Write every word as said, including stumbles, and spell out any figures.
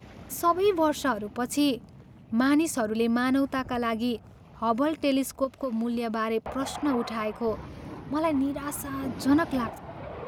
सबै वर्षहरूपछि, मानिसहरूले मानवताका लागि हबल टेलिस्कोपको मूल्यबारे प्रश्न उठाएको मलाई निराशाजनक लाग्छ।